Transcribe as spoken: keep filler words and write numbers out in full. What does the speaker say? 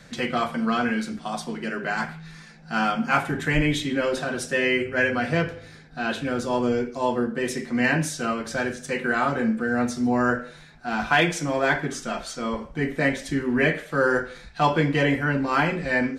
take off and run, and it was impossible to get her back. Um, after training, she knows how to stay right at my hip. Uh, she knows all the all of her basic commands, so excited to take her out and bring her on some more uh, hikes and all that good stuff. So big thanks to Rick for helping getting her in line, and